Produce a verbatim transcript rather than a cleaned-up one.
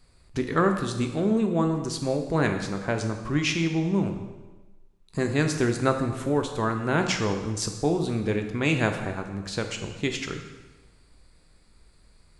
The Earth is the only one of the small planets that has an appreciable moon, and hence there is nothing forced or unnatural in supposing that it may have had an exceptional history.